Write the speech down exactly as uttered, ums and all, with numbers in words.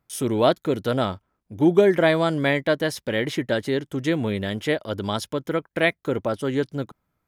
सुरवात करतना, गूगल ड्रायव्हांत मेळटा त्या स्प्रेडशीटाचेर तुजें म्हयन्याचें अदमासपत्रक ट्रॅक करपाचो यत्न कर.